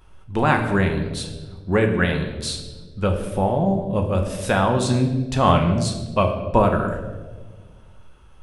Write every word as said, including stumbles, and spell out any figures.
Black rains, red rains, the fall of a thousand tons of butter.